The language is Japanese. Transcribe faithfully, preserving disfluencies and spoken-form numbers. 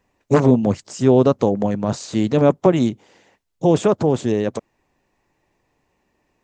部分も必要だと思いますし、でもやっぱり、投手は投手で、やっぱ